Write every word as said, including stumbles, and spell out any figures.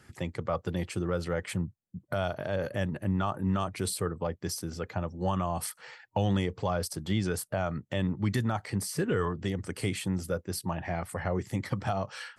think about the nature of the resurrection, uh, and and not not just sort of like this is a kind of one-off, only applies to Jesus. Um, and we did not consider the implications that this might have for how we think about